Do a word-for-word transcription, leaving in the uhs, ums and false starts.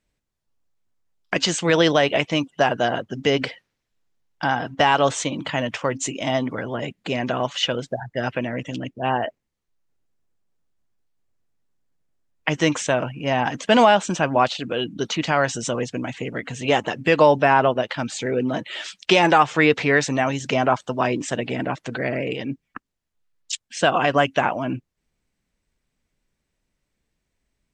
I just really like, I think that the the big uh battle scene kind of towards the end where like Gandalf shows back up and everything like that. I think so. Yeah. It's been a while since I've watched it, but The Two Towers has always been my favorite because yeah, that big old battle that comes through and then Gandalf reappears and now he's Gandalf the White instead of Gandalf the Gray. And so I like that one.